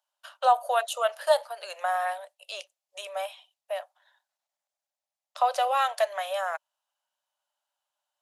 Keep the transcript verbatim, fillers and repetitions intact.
เราควรชวนเพื่อนคนอื่นมาอีกดีไหมแบบเขาจะว่างกันไหมอะ